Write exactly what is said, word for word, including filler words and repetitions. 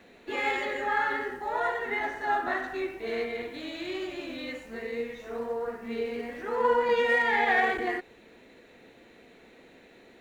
Едва по две собачки пели, слышу, вижу.